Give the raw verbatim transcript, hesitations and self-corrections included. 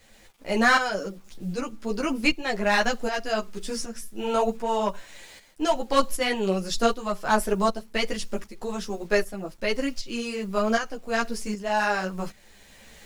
една друг, по друг вид награда, която я почувствах много по... много по-ценно, защото в, аз работя в Петрич, практикуваш логопед съм в Петрич и вълната, която се изля в